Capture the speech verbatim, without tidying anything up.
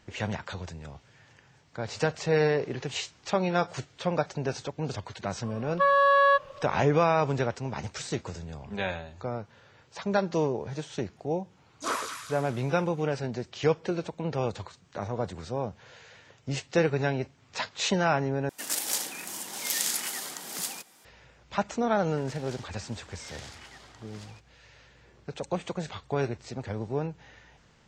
비하면 약하거든요. 그러니까 지자체, 이를테면 시청이나 구청 같은 데서 조금 더 적극도 나서면은 또 알바 문제 같은 거 많이 풀 수 있거든요. 네. 그러니까 상담도 해줄 수 있고, 그다음에 민간 부분에서 이제 기업들도 조금 더 적극 나서가지고서 이십 대를 그냥 이 착취나 아니면은 파트너라는 생각을 좀 가졌으면 좋겠어요. 조금씩 조금씩 바꿔야겠지만 결국은